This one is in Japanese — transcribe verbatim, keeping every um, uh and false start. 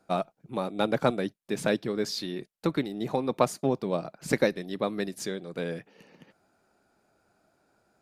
が、まあ、なんだかんだ言って最強ですし、特に日本のパスポートは世界でにばんめに強いので、